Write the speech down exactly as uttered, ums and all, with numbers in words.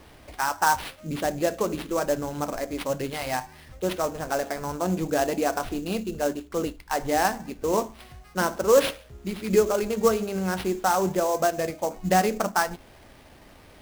ke atas. Bisa dilihat kok di situ ada nomor episodenya ya. Terus kalau misalnya kalian pengen nonton juga ada di atas ini, tinggal diklik aja gitu. Nah terus di video kali ini gue ingin ngasih tahu jawaban dari dari pertanyaan